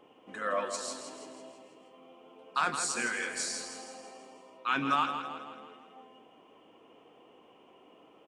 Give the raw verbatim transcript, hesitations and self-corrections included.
Girls, I'm serious. I'm not